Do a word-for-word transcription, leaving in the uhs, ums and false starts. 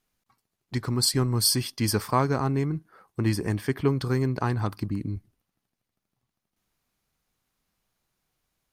Die Kommission muss sich dieser Frage annehmen und dieser Entwicklung dringend Einhalt gebieten.